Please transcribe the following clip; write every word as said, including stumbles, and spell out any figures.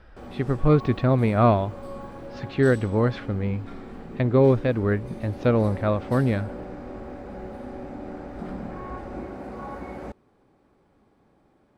She proposed to tell me all, secure a divorce from me, and go with Edward and settle in California.